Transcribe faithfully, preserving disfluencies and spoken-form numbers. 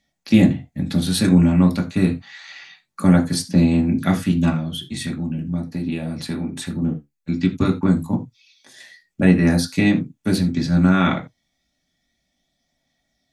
tiene. Entonces, según la nota que, con la que estén afinados y según el material, según, según el, el tipo de cuenco, la idea es que pues empiezan a